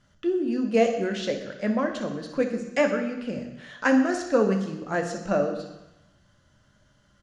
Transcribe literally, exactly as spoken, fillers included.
Do you get your shaker and march home as quick as ever you can. I must go with you, I suppose."